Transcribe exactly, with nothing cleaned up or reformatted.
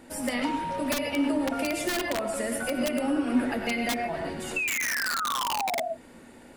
them to get into vocational courses if they don't want to attend that college.